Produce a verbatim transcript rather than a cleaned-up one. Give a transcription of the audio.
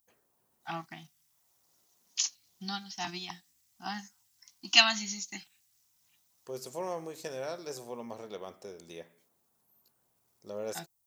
Ah, ok. No lo sabía. Ah, ¿y qué más hiciste? Pues de forma muy general, eso fue lo más relevante del día. La verdad es que